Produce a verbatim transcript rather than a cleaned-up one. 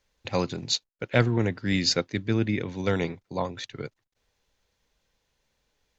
intelligence, but everyone agrees that the ability of learning belongs to it.